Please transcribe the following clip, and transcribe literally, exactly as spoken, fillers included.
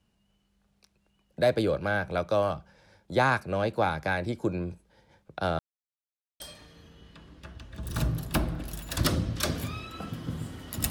ได้ประโยชน์มากแล้วก็ยากน้อยกว่าการที่คุณเอ่อ